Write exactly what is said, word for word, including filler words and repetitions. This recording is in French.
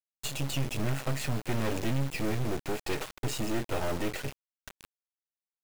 constitutifs d'une infraction pénale délictuelle ne peuvent être précisés par un décret.